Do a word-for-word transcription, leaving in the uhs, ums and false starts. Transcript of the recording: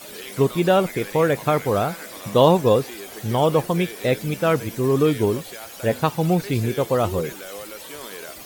প্ৰতিডাল শেষৰ ৰেখাৰ পৰা দহ গজ ন দশমিক এক মিটাৰ ভিতৰলৈ গ'ল ৰেখাসমূহ চিহ্নিত কৰা হয়।